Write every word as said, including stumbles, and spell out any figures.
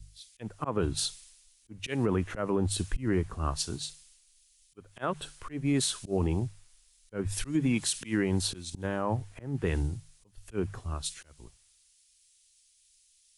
and others who generally travel in superior classes, without previous warning, go through the experiences now and then of third-class traveling.